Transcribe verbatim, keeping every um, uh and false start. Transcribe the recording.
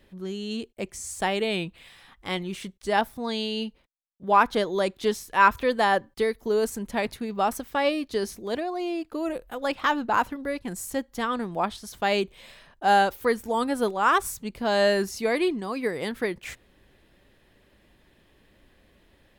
really exciting, and you should definitely watch it. Like, just after that Derrick Lewis and Tai Tuivasa fight, just literally go to, like, have a bathroom break and sit down and watch this fight uh for as long as it lasts, because you already know you're in for a tr-